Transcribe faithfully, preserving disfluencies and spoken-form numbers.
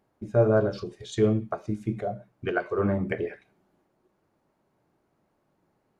garantizada la sucesión pacífica de la corona imperial.